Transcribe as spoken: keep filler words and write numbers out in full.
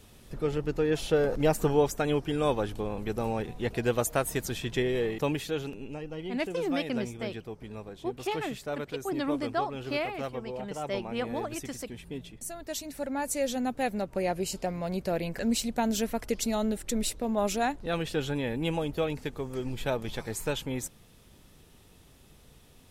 Tylko żeby to jeszcze miasto było w stanie upilnować, bo wiadomo, jakie dewastacje, co się dzieje. To myślę, że naj, największe wyzwanie dla nich będzie to upilnować. Bo skosić trawę to jest nie problem. Problem, żeby ta trawa była trawą, a nie wysypiskiem śmieci. Są też informacje, że na pewno pojawi się tam monitoring. Myśli pan, że faktycznie on w czymś pomoże? Ja myślę, że nie. Nie monitoring, tylko by musiała być jakaś straż miejska.